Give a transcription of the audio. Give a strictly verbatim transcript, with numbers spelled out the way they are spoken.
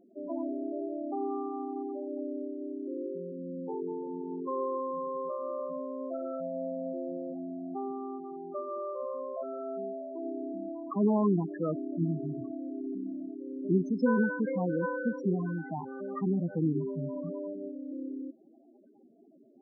この音楽を聴きながら、日常の世界を少しの間離れてみませんか。